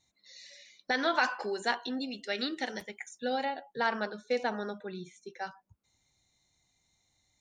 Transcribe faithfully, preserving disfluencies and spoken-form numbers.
La nuova accusa individua in Internet Explorer l'arma d'offesa monopolistica.